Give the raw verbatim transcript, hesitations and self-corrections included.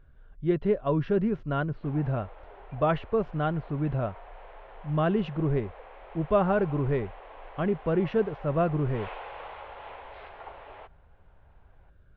येथे औषधी स्नान सुविधा, बाष्प स्नान सुविधा, मालिशगृहे, उपाहारगृहे आणि परिषद सभागृहे